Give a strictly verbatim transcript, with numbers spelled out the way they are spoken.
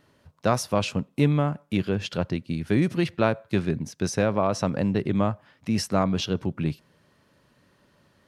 Das war schon immer ihre Strategie. Wer übrig bleibt, gewinnt. Bisher war es am Ende immer die Islamische Republik.